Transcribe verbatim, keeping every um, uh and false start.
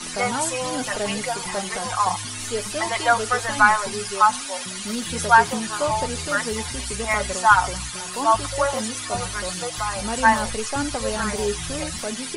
канал и на странице ВКонтакте. Все ссылки в описании видео. Никита Кузнецов решил завести себе подружку. Знакомьтесь, это мисс Панасоник. Марина Африкантова и Андрей Чуев.